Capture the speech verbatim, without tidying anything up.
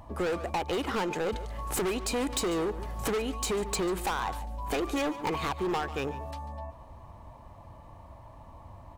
group at eight hundred, three two two, three two two five. Thank you and happy marking.